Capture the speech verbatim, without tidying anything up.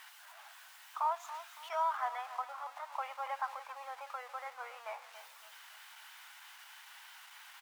কচ কিয় অহা নাই অনুসন্ধান কৰিবলৈ কাকতি মিনতি কৰিবলৈ ধৰিলে।